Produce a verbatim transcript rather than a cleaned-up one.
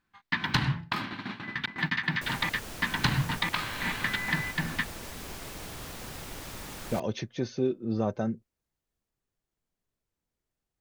Ya açıkçası zaten